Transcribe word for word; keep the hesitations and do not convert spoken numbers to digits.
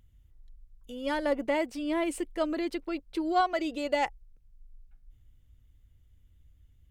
इ'यां लगदा ऐ जि'यां इस कमरे च कोई चूहा मरी गेदा ऐ।